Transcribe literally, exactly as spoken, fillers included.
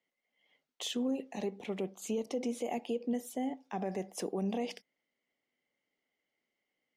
Joule reproduzierte diese Ergebnisse, aber wird zu Unrecht